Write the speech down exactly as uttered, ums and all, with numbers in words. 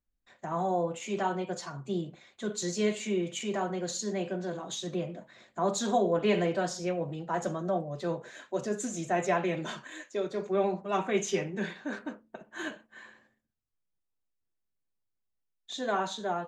然后去到那个场地，就直接去去到那个室内跟着老师练的。然后之后我练了一段时间，我明白怎么弄，我就我就自己在家练了，就就不用浪费钱。对，是的啊，是的啊，